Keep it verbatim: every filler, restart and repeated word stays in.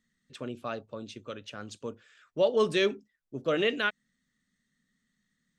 twenty-five points, you've got a chance. But what we'll do, we've got an international